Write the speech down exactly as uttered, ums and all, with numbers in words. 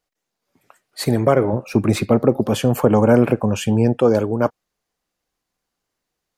Sin embargo, su principal preocupación fue lograr el reconocimiento de alguna